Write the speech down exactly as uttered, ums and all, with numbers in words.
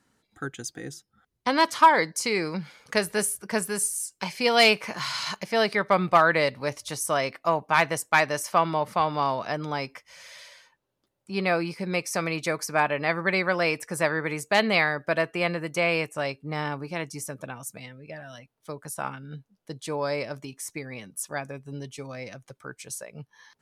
purchase space. And that's hard too, because this, because this, I feel like, I feel like you're bombarded with just like, oh, buy this, buy this, FOMO, FOMO, and like, you know, you can make so many jokes about it, and everybody relates because everybody's been there. But at the end of the day, it's like, no, nah, we got to do something else, man. We got to like focus on the joy of the experience rather than the joy of the purchasing.